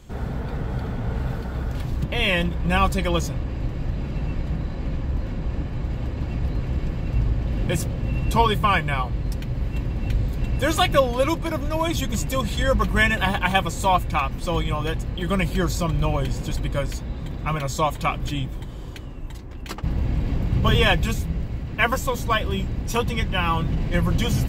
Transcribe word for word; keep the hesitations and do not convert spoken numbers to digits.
And now take a listen. It's totally fine now. There's like a little bit of noise you can still hear, but granted, I, I have a soft top, so you know that you're gonna hear some noise just because I'm in a soft top Jeep. But yeah, just ever so slightly tilting it down, it reduces